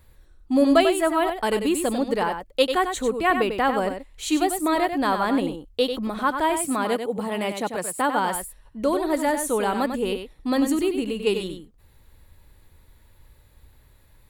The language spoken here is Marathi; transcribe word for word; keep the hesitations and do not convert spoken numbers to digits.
मुंबईजवळ अरबी समुद्रात एका छोट्या बेटावर शिवस्मारक नावाने एक महाकाय स्मारक उभारण्याच्या प्रस्तावास दोन हजार सोळा मध्ये मंजुरी दिली गेली.